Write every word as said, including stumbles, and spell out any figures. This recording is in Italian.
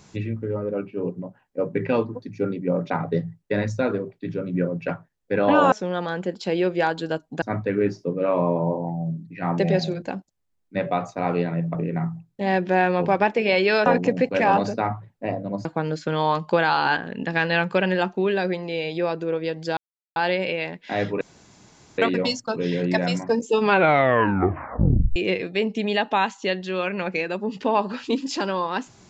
di cinque chilometri al giorno e ho beccato tutti i giorni pioggia, piena estate con tutti i giorni pioggia, però Però sono un amante, cioè io viaggio da... da... nonostante questo, però, Ti è diciamo, piaciuta? ne pazza la pena, ne vale la pena. Eh beh, ma poi a parte che io, che Comunque, peccato. nonostante, eh, nonostante Quando sono ancora, da quando ero ancora nella culla, quindi io adoro viaggiare e... eh, pure Però io, capisco, pure io, capisco idem. insomma, eh, ventimila passi al giorno che dopo un po' cominciano a